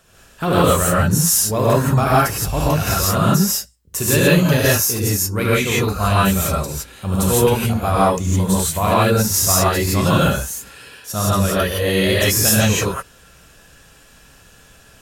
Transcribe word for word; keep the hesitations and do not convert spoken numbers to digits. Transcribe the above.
Hello, Hello friends. Welcome back to Podcast. Today's guest is Rachel Kleinfeld, and we're talking about the most violent societies on Earth. Sounds like a existential...